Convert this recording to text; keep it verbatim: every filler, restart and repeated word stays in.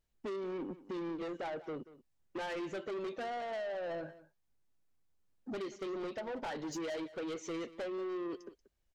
Sim, sim, exato. Mas eu tenho muita. Por isso, tenho muita vontade de ir aí conhecer. Tem.